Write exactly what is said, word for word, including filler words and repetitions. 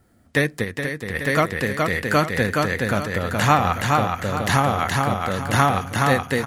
Te te te te te te te te te te ta ta ta ta ta ta ta ta